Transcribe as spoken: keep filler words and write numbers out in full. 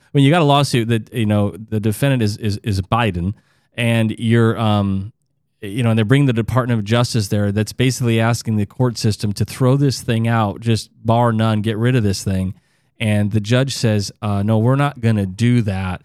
when you got a lawsuit that, you know, the defendant is is, is Biden, and you're, um, you know, and they bring the Department of Justice there, that's basically asking the court system to throw this thing out, just bar none, get rid of this thing. And the judge says, uh, no, we're not going to do that.